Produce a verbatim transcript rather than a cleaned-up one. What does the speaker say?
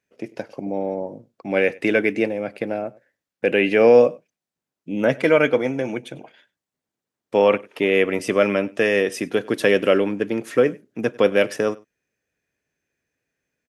artistas como, como el estilo que tiene más que nada. Pero yo no es que lo recomiende mucho, porque principalmente si tú escuchas otro álbum de Pink Floyd, después de Dark Side of